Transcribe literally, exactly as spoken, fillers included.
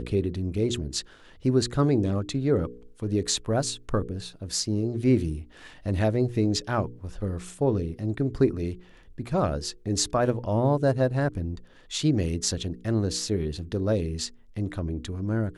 complicated engagements, he was coming now to Europe for the express purpose of seeing Vivi and having things out with her fully and completely because, in spite of all that had happened, she made such an endless series of delays in coming to America.